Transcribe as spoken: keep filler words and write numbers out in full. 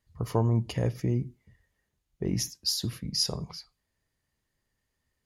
performing Kafi-based Sufi songs.